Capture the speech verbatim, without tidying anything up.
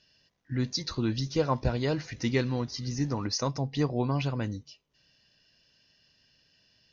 Le titre de vicaire impérial fut également utilisé dans le Saint-Empire romain germanique.